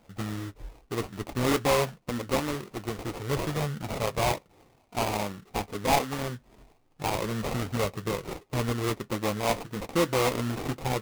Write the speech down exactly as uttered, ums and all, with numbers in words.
the the Corona Bowl in Montgomery against Eastern Michigan. You start out um, after that game, uh, and then you finish you after this. And then you look at the one loss against Stillborough, and you see kind of